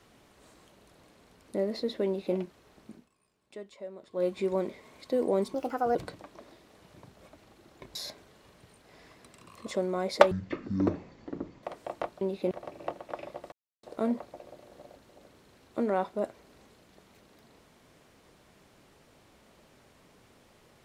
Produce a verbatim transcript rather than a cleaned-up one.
Now this is when you can judge how much legs you want. Just do it once and you can have a look. It's on my side. And you can un unwrap it.